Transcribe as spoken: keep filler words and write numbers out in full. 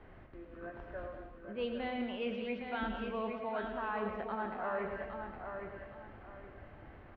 The moon is responsible for tides on Earth.